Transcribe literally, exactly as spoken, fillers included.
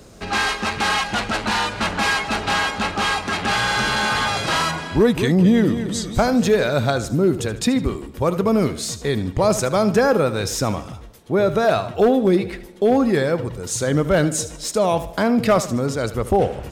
Breaking news. Pangea has moved to Tibu, Puerto Banús, in Plaza Bandera this summer. We're there all week, all year with the same events, staff and customers as before.